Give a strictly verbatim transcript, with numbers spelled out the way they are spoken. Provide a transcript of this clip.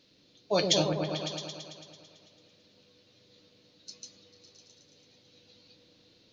ocho,